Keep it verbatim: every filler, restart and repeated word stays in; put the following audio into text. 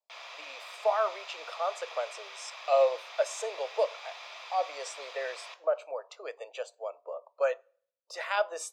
the far-reaching consequences of a single book. Obviously, there's much more to it than just one book, but to have this